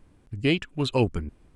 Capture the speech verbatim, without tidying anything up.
The gate was open.